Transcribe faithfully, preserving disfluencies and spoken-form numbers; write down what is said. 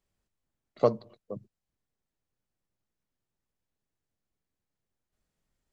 اتفضل اتفضل.